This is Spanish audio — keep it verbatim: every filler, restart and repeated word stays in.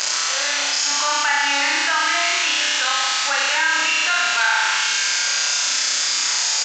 Su compañero en dobles mixtos fue el gran Víctor Barnes.